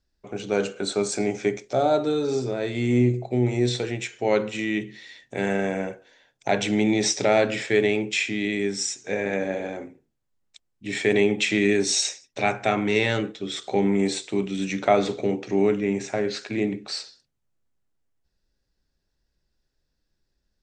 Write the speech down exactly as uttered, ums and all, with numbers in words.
a quantidade de pessoas sendo infectadas, aí com isso a gente pode é, administrar diferentes, é, diferentes tratamentos, como em estudos de caso controle e ensaios clínicos.